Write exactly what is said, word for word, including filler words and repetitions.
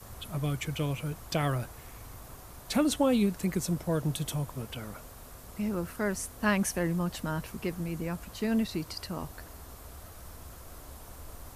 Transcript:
about your daughter, Dara. Tell us why you think it's important to talk about Dara. Okay, well, first, thanks very much, Matt, for giving me the opportunity to talk.